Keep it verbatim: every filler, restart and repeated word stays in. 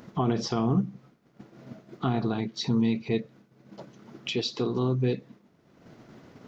on its own. I'd like to make it just a little bit